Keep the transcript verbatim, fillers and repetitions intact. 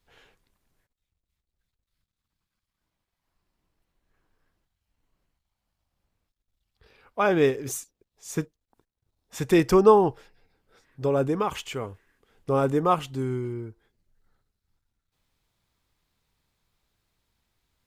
Ouais, mais c- c'est- c'était étonnant dans la démarche, tu vois. Dans la démarche de...